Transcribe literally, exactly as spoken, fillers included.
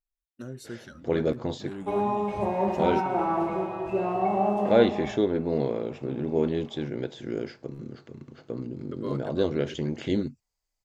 Ah oui, c'est vrai qu'il y a un Pour les gros, vacances, c'est. il y a le grenier. Ouais, je- ouais, il fait chaud, mais bon, euh, je me dis le grenier, tu sais, je vais mettre. Je vais, je vais pas, me- je vais pas, me- je vais pas me- Ah bah ouais, t'as m'emmerder, pas hein, je vais acheter une clim.